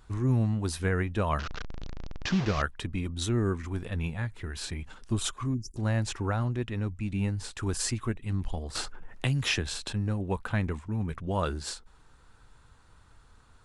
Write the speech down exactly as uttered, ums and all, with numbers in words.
The room was very dark, too dark to be observed with any accuracy, though Scrooge glanced round it in obedience to a secret impulse, anxious to know what kind of room it was.